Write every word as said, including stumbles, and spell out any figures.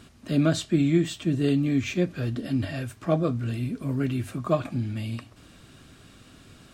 They must be used to their new shepherd and have probably already forgotten me.